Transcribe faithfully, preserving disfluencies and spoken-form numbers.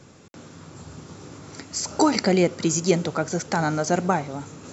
сколько лет президенту казахстана назарбаева